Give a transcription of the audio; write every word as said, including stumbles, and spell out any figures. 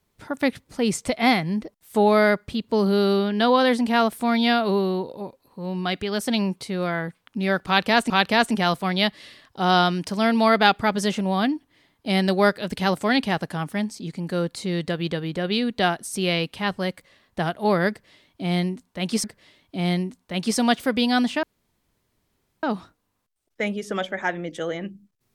perfect place to end for people who know others in California who who might be listening to our New York podcast, podcast in California. Um, to learn more about Proposition one and the work of the California Catholic Conference, you can go to w w w dot c a catholic dot org. And thank you, and thank you so much for being on the show. Oh, thank you so much for having me, Jillian.